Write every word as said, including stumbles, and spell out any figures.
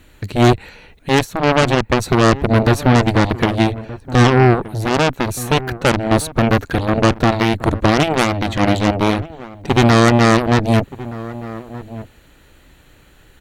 ਕਿ ਇਸ ਤੋਂ ਇਲਾਵਾ ਜੇ ਆਪਾਂ ਸਰਦਾਰ ਪਰਮਿੰਦਰ ਸਿੰਘ ਦੀ ਗੱਲ ਕਰੀਏ ਤਾਂ ਉਹ ਜ਼ਿਆਦਾਤਰ ਸਿੱਖ ਧਰਮ ਨਾਲ ਸੰਬੰਧਿਤ ਗੱਲਾਂ ਬਾਤਾਂ ਲਈ ਗੁਰਬਾਣੀ ਗਾਉਣ ਦੀ ਜਾਣੇ ਜਾਂਦੇ ਆ, ਤੇ ਨਾਲ ਨਾਲ ਉਹਨਾਂ ਦੀਆਂ